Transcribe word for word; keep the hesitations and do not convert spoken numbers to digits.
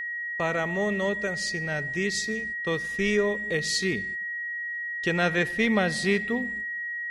παρά μόνο όταν συναντήσει το Θείο Εσύ και να δεθεί μαζί Του